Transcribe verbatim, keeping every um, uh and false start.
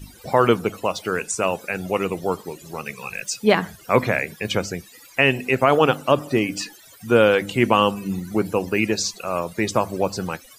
part of the cluster itself and what are the workloads running on it. Yeah. Okay, interesting. And if I want to update the K-bomb with the latest uh, based off of what's in my